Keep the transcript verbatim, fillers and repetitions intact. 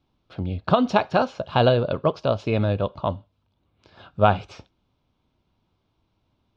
from you. Contact us at hello at rockstar c m o dot com. Right.